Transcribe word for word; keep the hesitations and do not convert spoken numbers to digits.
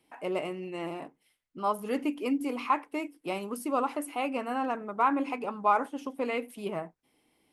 لان نظرتك انت لحاجتك، يعني بصي بلاحظ حاجه ان انا لما بعمل حاجه ما بعرفش اشوف العيب فيها.